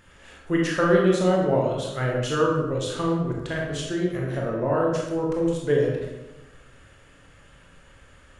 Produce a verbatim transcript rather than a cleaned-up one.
Which, hurried as I was, I observed was hung with tapestry and had a large four-post bed,